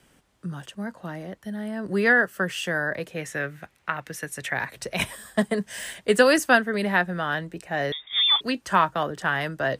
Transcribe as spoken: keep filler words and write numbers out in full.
much more quiet than I am. We are for sure a case of opposites attract. And it's always fun for me to have him on because we talk all the time, but